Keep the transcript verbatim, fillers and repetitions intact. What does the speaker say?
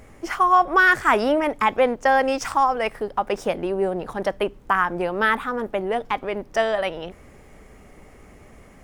ชอบมากค่ะยิ่งเป็นแอดเวนเจอร์นี่ชอบเลยคือเอาไปเขียนรีวิวนี่คนจะติดตามเยอะมากถ้ามันเป็นเรื่องแอดเวนเจอร์อะไรอย่างงี้